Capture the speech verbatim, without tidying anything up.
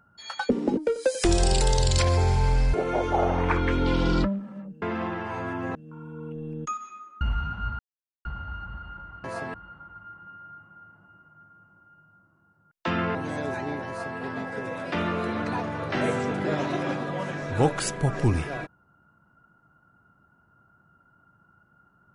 Vox Populi.